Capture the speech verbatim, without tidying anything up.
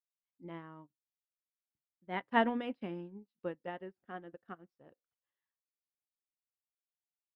Now, that title may change, but that is kind of the concept.